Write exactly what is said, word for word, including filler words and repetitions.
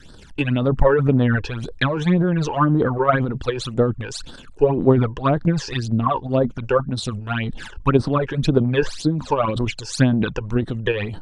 In another part of the narrative, Alexander and his army arrive at a place of darkness, quote, where the blackness is not like the darkness of night, but is like unto the mists and clouds which descend at the break of day.